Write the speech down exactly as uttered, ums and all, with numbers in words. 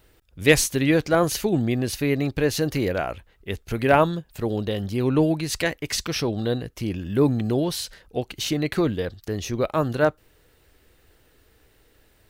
Västergötlands fornminnesförening presenterar ett program från den geologiska exkursionen till Lugnås och Kinnekulle den tjugoandra